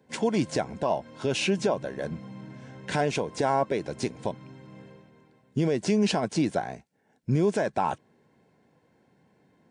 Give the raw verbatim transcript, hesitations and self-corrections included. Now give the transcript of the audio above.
处理讲道和施教的人，堪受加倍的敬奉。因为经上记载，牛在打